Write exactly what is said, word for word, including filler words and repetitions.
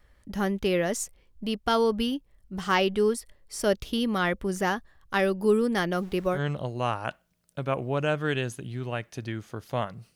ধনতেৰছ, দীপাৱৱী, ভাই দুজ, ষঠী মাৰ পূজা আৰু গুৰু নানক দেৱৰ